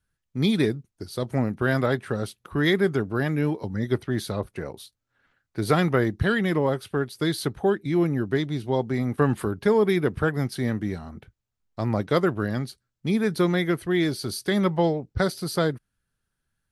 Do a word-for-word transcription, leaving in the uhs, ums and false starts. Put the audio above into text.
Needed, the supplement brand I trust, created their brand new omega three soft gels. Designed by perinatal experts, they support you and your baby's well-being from fertility to pregnancy and beyond. Unlike other brands, Needed's omega three is sustainable, pesticide